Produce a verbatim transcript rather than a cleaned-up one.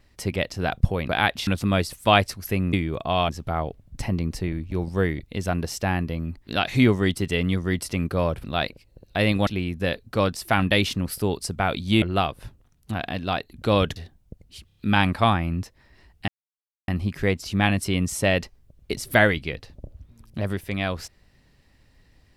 to get to that point. But actually, one of the most vital things you are is about tending to your root is understanding like who you're rooted in. You're rooted in God. Like I think actually that God's foundational thoughts about you are love. Uh, like God, mankind, and, and he created humanity and said it's very good. Everything else